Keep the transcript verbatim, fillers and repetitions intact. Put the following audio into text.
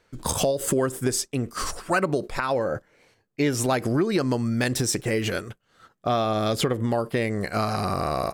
call forth this incredible power is like really a momentous occasion, uh, sort of marking uh,